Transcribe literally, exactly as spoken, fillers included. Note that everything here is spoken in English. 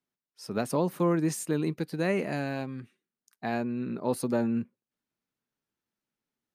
So that's all for this little input today. Um, and also then